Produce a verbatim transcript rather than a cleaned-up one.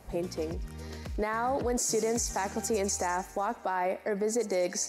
painting. Now, when students, faculty, and staff walk by or visit digs,